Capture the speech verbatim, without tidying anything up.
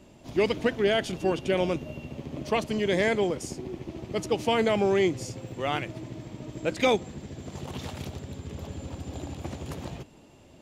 You're the quick reaction force, gentlemen. I'm trusting you to handle this. Let's go find our Marines. We're on it. Let's go.